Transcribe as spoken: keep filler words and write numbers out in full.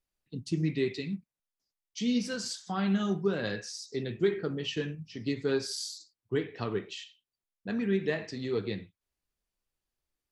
intimidating. Jesus' final words in the Great Commission should give us great courage. Let me read that to you again.